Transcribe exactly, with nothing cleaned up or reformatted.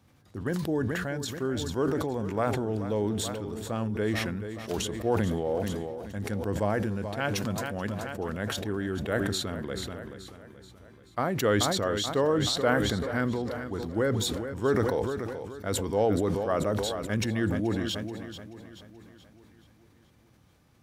The rimboard transfers vertical and lateral loads to the foundation or supporting wall and can provide an attachment point for an exterior deck assembly. I-joists are stored, stacked, and handled with webs vertical. As with all wood products, engineered wood is